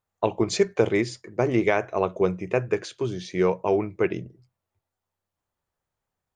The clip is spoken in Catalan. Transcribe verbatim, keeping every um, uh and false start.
El concepte risc va lligat a la quantitat d'exposició a un perill.